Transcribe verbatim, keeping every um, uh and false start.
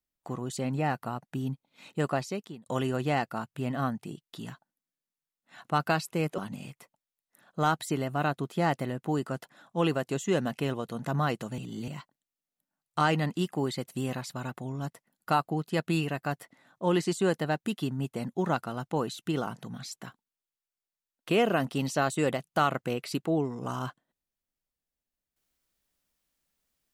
pikkuruiseen jääkaappiin, joka sekin oli jo jääkaappien antiikkia. Pakasteet aneet. Lapsille varatut jäätelöpuikot olivat jo syömäkelvotonta maitovelliä. Ainan ikuiset vierasvarapullat, kakut ja piirakat olisi syötävä pikimmiten urakalla pois pilaantumasta. Kerrankin saa syödä tarpeeksi pullaa,